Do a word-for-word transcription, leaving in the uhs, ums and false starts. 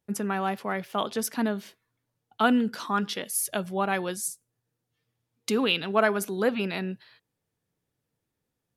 in my life where I felt just kind of unconscious of what I was doing and what I was living. And